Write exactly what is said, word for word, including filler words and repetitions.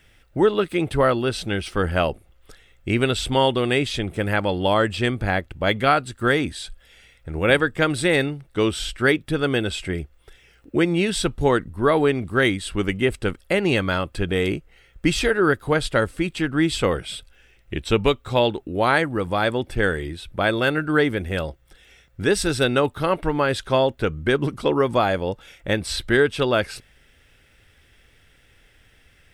We're looking to our listeners for help. Even a small donation can have a large impact by God's grace, and whatever comes in goes straight to the ministry. When you support Grow in Grace with a gift of any amount today, be sure to request our featured resource. It's a book called Why Revival Tarries by Leonard Ravenhill. This is a no-compromise call to biblical revival and spiritual excellence.